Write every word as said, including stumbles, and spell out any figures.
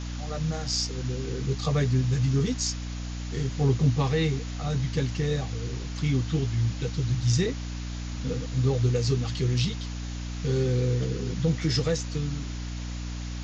en masse le, le travail de Davidovits, et pour le comparer à du calcaire euh, pris autour du plateau de Gizeh, euh, en dehors de la zone archéologique. Euh, donc je reste